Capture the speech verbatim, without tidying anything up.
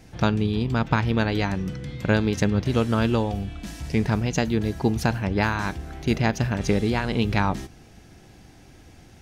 ตอนนี้หมาป่าฮิมาลายันเริ่มมีจำนวนที่ลดน้อยลงจึงทำให้จัดอยู่ในกลุ่มสัตว์หายากที่แทบจะหาเจอได้ยากนั่นเองครับ